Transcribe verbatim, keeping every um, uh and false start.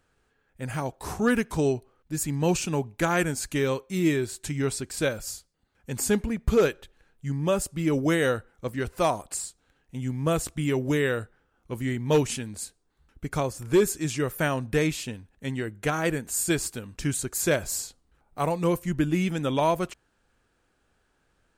and how critical this emotional guidance scale is to your success. And simply put, you must be aware of your thoughts and you must be aware of your emotions, because this is your foundation and your guidance system to success. I don't know if you believe in the law of attraction.